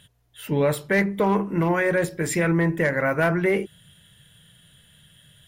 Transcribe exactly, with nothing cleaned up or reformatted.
Su aspecto no era especialmente agradable.